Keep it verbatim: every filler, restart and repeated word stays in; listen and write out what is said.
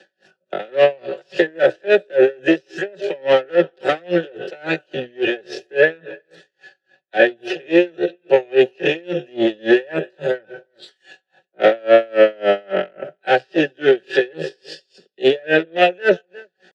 Alors, ce qu'elle a fait, elle a décidé à ce moment-là de prendre le temps qui lui restait à écrire, pour écrire des lettres euh, à ses deux fils. Et elle a demandé